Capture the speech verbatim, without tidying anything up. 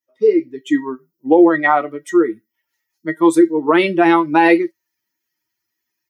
pig that you were lowering out of a tree, because it will rain down maggots.